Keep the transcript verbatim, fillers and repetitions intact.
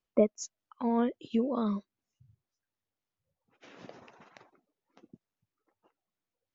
That's all you are.